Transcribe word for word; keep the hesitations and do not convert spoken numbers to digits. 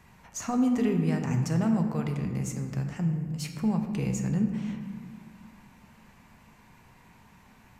서민들을 위한 안전한 먹거리를 내세우던 한 식품업계에서는